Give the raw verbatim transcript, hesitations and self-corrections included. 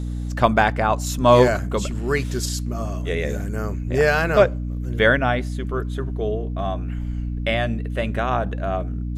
come back out, smoke. Yeah, go she back. reeked of smoke. Yeah, yeah, yeah, I know. Yeah, yeah I know. But very nice, super, super cool. Um, and thank God, um,